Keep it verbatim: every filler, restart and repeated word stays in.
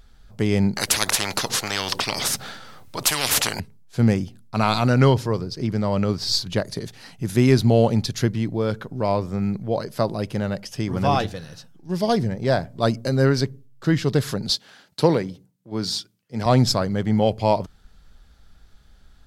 being a tag team cut from the old cloth. But too often, for me, and I, and I know for others, even though I know this is subjective, it veers more into tribute work rather than what it felt like in N X T. When Reviving it. Reviving it, yeah. Like, and there is a crucial difference. Tully was, in hindsight, maybe more part of